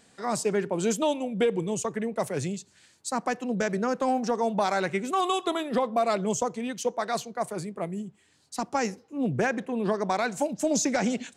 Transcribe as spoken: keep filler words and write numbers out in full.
uma cerveja pra vocês. Não, não bebo não, só queria um cafezinho. Disse, rapaz, tu não bebe não, então vamos jogar um baralho aqui. Disse, não, não, também não jogo baralho não, só queria que o senhor pagasse um cafezinho pra mim. Disse, rapaz, tu não bebe, tu não joga baralho, fuma um cigarrinho.